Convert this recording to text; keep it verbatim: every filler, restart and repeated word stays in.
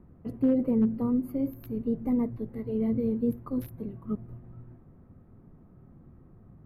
A partir de entonces se editan la totalidad de discos del grupo.